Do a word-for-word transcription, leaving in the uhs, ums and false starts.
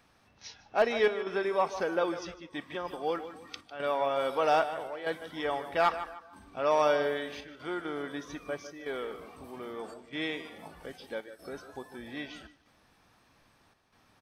Allez, euh, vous allez voir celle-là aussi qui était bien drôle. Alors euh, voilà, Royal qui est en quart. Alors euh, je veux le laisser passer euh, pour le rouger. En fait, il avait le poste protégé.